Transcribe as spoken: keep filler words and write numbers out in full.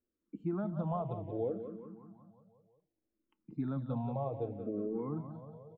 He left the motherboard. He left the motherboard